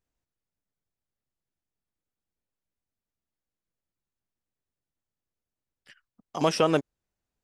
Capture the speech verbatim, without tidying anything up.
Ama şu anda